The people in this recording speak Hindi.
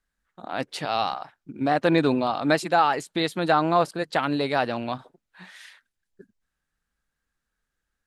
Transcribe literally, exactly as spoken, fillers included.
अच्छा, मैं तो नहीं दूंगा, मैं सीधा स्पेस में जाऊंगा, उसके लिए चांद लेके आ जाऊंगा।